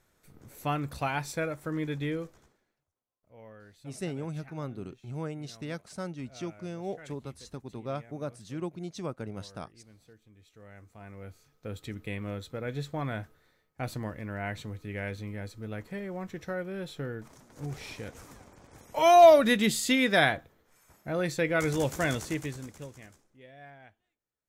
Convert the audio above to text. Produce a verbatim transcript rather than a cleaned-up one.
fun class setup for me to do. にせんよんひゃくまんドル、日本円にして約さんじゅういちおくえんを調達したことがごがつじゅうろくにち分かりました。Have some more interaction with you guys, and you guys can be like, hey, why don't you try this? Or, oh shit. Oh, did you see that? At least I got his little friend. Let's see if he's in the kill cam. Yeah.